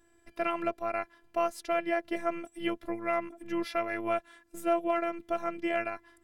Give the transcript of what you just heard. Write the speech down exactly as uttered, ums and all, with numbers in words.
احترام لپاره په استرالیا کې هم یو پروګرام جوړ شوی و. زه غواړم په همدې اړه